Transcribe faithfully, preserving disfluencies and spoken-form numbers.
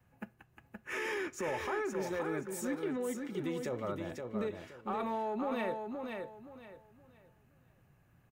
そう早くしないとね次もう一匹できちゃうからね。であのもうねもうね